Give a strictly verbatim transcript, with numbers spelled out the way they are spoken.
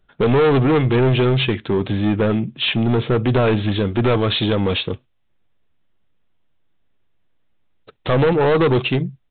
Ve ne oldu biliyor musun? Benim canım çekti o diziyi. Ben şimdi mesela bir daha izleyeceğim. Bir daha başlayacağım baştan. Tamam, ona da bakayım.